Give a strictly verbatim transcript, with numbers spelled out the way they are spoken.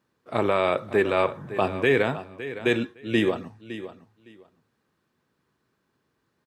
a la, de la bandera del Líbano.